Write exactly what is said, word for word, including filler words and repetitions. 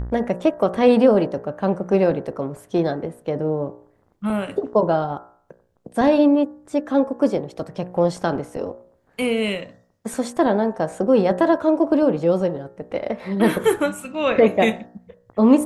なんか結構タイ料理とか韓国料理とかも好きなんですけど、はい。いとこが在日韓国人の人と結婚したんですよ。ええ。そしたらなんかすごいやたら韓国料理上手になっててすごい。なんかお店